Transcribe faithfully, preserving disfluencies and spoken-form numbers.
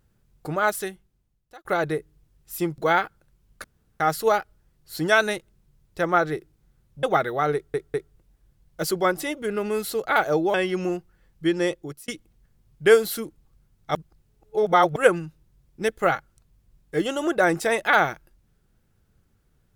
Kumasi, Takrade, Simpkwa, Kasuwa, Sunyane, Temade, Warewale. Asubonten binom nso a ɛwɔ yi mu bi ne Oti, Densu, Obabrem, ne Pra. Eyinom da nkyɛn a